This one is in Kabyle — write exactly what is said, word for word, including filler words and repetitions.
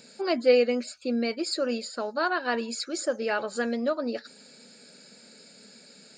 Azzayri s timmad-is ur yessaweḍ ara ɣer yiswi-s ad yerẓ amennuɣ n yiqeffafen.